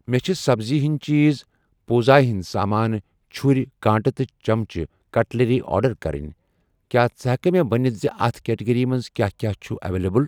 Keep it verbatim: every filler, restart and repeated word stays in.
مےٚ چھ سبزی ہِنٛدۍ چیٖز, پوٗزا ہِنٛدۍ سامان, چُھرۍ, کانٛٹہٕ تہٕ چمچہٕ, کٹلٔری آرڈر کرٕنۍ، کیٛاہ ژٕ ہٮ۪کہٕ مےٚ ونِتھ زِ اَتھ کیٹگری منٛز کیٛاہ کیٛاہ چھ اویلیبل۔